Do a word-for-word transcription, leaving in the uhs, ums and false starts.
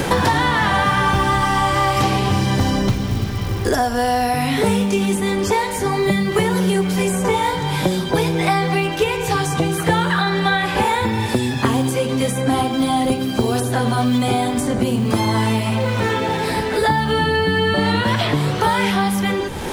Lover. Ladies and gentlemen, will you please stand? With every guitar string scar on my hand, I take this magnetic force of a man to be my lover. My heart's been